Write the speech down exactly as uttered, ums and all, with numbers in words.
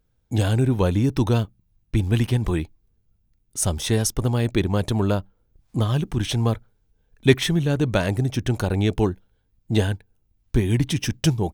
ഞാൻ ഒരു വലിയ തുക പിൻവലിക്കാൻ പോയി, സംശയാസ്പദമായ പെരുമാറ്റമുള്ള നാല് പുരുഷന്മാർ ലക്ഷ്യമില്ലാതെ ബാങ്കിന് ചുറ്റും കറങ്ങിയപ്പോൾ ഞാൻ പേടിച്ചു ചുറ്റും നോക്കി.